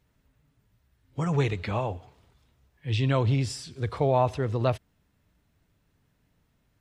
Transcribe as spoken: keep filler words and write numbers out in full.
What a way to go. As you know, he's the co-author of the Left